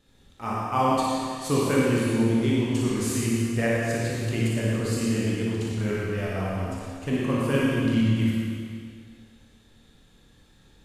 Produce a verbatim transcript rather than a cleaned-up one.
uh, out, so families will be able to receive death certificates and proceed and be able to bury their loved ones. Can you confirm indeed if